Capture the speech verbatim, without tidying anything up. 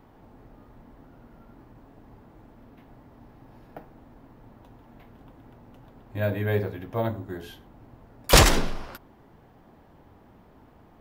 Ja, die weet dat u de pannenkoek is.